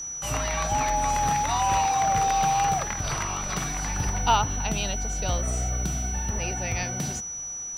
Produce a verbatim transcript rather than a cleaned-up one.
Oh, I mean, it just feels amazing. I'm just